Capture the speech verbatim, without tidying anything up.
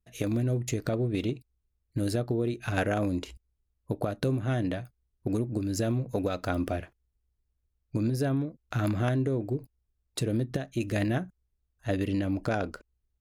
emwe n'obucweka bubiri nooza kuba ori aha rawundi, okwate omuhanda ogurikugumizamu ogwa Kampala. Gumizamu aha muhanda ogu kilomita igana abiri na mukaaga.